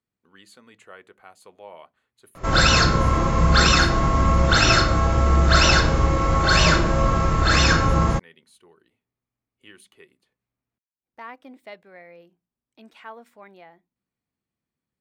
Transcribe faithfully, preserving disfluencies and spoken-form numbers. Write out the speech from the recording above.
recently tried to pass a law to fascinating story. Here's Kate. Back in February, in California,